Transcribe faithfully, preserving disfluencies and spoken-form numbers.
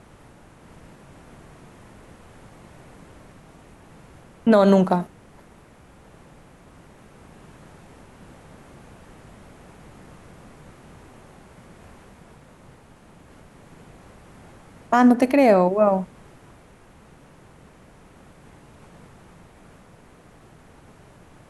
No, nunca. Ah, no te creo, wow.